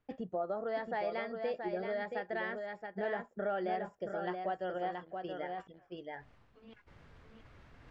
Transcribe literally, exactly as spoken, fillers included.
Es tipo dos ruedas tipo, adelante dos ruedas y dos ruedas atrás, dos ruedas atrás, no los rollers, no los que rollers, son las cuatro ruedas, las cuatro ruedas en fila.